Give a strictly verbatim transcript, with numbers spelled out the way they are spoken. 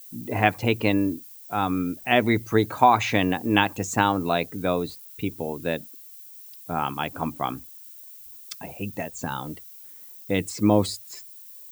have taken um, every precaution not to sound like those people that um, I come from. I hate that sound. It's most